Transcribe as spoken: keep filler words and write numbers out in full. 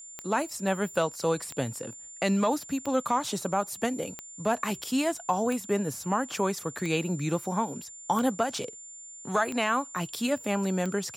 Life's never felt so expensive, and most people are cautious about spending. But IKEA's always been the smart choice for creating beautiful homes on a budget. Right now, IKEA family members